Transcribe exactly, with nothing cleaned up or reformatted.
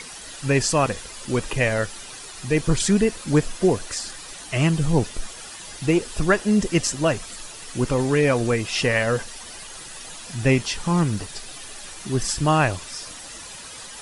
They sought it with care. They pursued it with forks and hope. They threatened its life with a railway share. They charmed it with smiles